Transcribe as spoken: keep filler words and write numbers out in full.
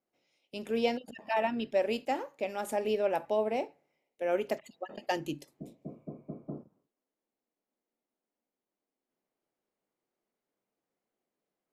incluyendo sacar a mi perrita, que no ha salido la pobre, pero ahorita que se aguanta tantito.